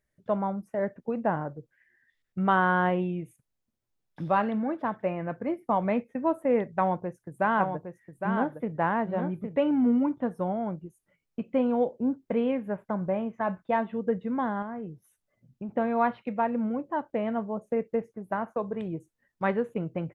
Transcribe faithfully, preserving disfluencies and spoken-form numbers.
tomar um certo cuidado. Mas vale muito a pena, principalmente se você dá uma pesquisada, dá uma pesquisada na cidade, na amigo, cidade. Tem muitas O N Gs e tem empresas também, sabe, que ajuda demais. Então, eu acho que vale muito a pena você pesquisar sobre isso. Mas, assim, tem que